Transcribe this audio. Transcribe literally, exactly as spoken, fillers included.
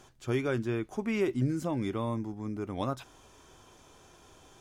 저희가 이제 코비의 인성 이런 부분들은 워낙